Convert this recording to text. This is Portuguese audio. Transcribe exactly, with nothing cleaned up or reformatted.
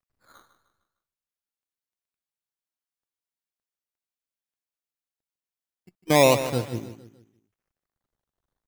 Nossa, velho.